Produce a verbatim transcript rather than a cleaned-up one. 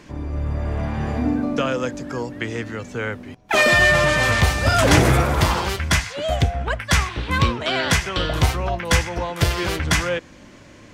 Dialectical behavioral therapy. What the hell, man? Still in control, no overwhelming feelings of rage.